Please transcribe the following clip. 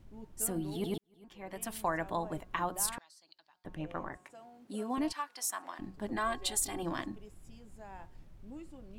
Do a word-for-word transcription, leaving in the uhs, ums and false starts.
so you get care that's affordable without stressing about the paperwork. You want to talk to someone, but not just anyone.